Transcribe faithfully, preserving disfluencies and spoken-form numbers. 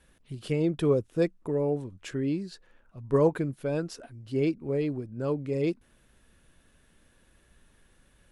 He came to a thick grove of trees, a broken fence, a gateway with no gate.